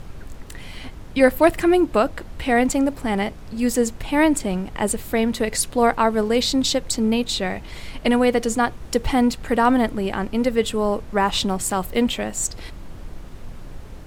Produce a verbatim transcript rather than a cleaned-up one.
Your forthcoming book, Parenting the Planet, uses parenting as a frame to explore our relationship to nature in a way that does not depend predominantly on individual, rational self-interest,